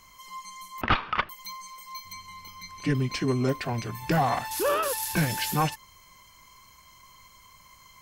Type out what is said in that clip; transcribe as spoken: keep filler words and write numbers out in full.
Give me two electrons or die. Thanks, not